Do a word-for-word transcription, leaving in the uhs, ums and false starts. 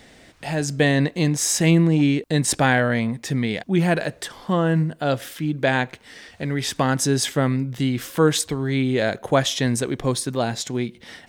has been insanely inspiring to me. We had a ton of feedback and responses from the first three uh, questions that we posted last week.